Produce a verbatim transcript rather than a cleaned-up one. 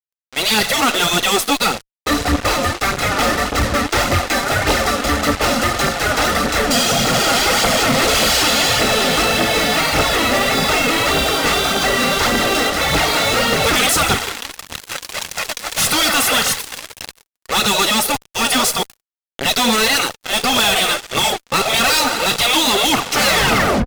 Миниатюра для Владивостока. Что это значит? Надо Владивосток, Владивосток. Ледовая арена, ледовая арена. Ну, адмирал натянула мур.